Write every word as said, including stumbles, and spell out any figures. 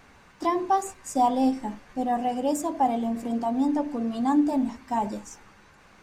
Trampas se aleja, pero regresa para el enfrentamiento culminante en las calles.